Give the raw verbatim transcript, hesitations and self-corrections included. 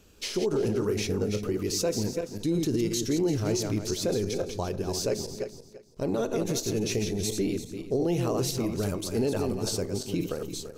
shorter in duration than the previous segment due to the extremely high speed percentage applied to this segment. I'm not interested in changing the speed, only how the speed ramps in and out of the segment keyframes.